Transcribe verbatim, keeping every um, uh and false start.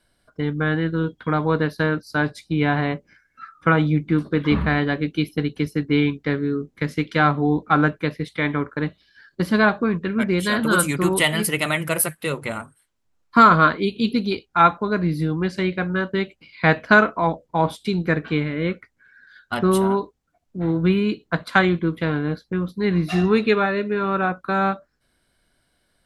हैं। मैंने तो थोड़ा बहुत ऐसा सर्च किया है, थोड़ा यूट्यूब पे देखा है जाके किस तरीके से दे इंटरव्यू, कैसे क्या हो, अलग कैसे स्टैंड आउट करे। जैसे अगर आपको इंटरव्यू देना अच्छा, है तो ना कुछ यूट्यूब तो चैनल्स एक, रिकमेंड कर सकते हो क्या? हाँ हाँ, एक एक देखिए, आपको अगर रिज्यूमे सही करना है तो एक हैथर ऑस्टिन करके है एक, तो अच्छा। वो भी अच्छा यूट्यूब चैनल है। उसपे उसने रिज्यूमे के बारे में और आपका